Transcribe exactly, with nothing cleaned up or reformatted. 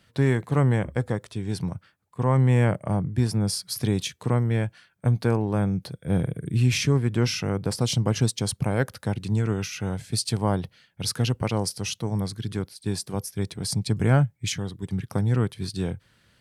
Ты кроме экоактивизма, кроме а, бизнес-встреч, кроме эм тэ эл Land, э, еще ведешь достаточно большой сейчас проект, координируешь э, фестиваль. Расскажи, пожалуйста, что у нас грядет здесь двадцать третьего сентября. Еще раз будем рекламировать везде.